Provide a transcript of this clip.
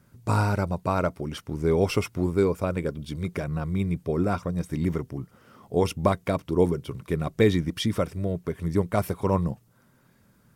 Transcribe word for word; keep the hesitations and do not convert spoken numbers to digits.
πάρα μα πάρα πολύ σπουδαίο. Όσο σπουδαίο θα είναι για τον Τζιμίκα να μείνει πολλά χρόνια στη Λίβερπουλ ως backup του Ρόβερτσον και να παίζει διψήφιο αριθμό παιχνιδιών κάθε χρόνο